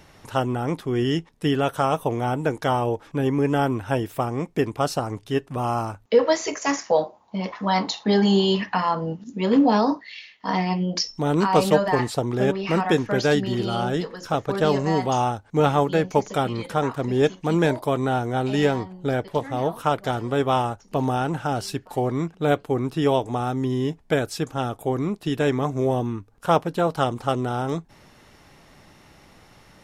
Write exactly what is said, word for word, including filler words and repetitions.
ท่านนางถุยตีราคาของงานดังกล่าวในมื้อนั้นให้ฟังเป็นภาษาอังกฤษว่า It was successful. It went really um really well and มันประสบผลสำเร็จมันเป็นไปได้ดีหลายข้าพเจ้าฮู้ว่าเมื่อเฮาได้พบกันครั้งทมิตรมันแม่นก่อนหน้างานเลี้ยงและพวกเขาคาดการไว้ว่าประมาณห้าสิบคนและผลที่ออกมามีแปดสิบห้าคนที่ได้มาร่วมข้าพเจ้าถามท่านนาง